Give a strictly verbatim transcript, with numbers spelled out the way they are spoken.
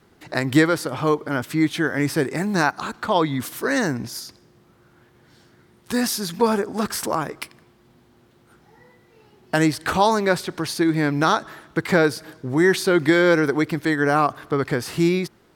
and give us a hope and a future. And he said, in that, I call you friends. This is what it looks like. And he's calling us to pursue him, not because we're so good or that we can figure it out, but because he's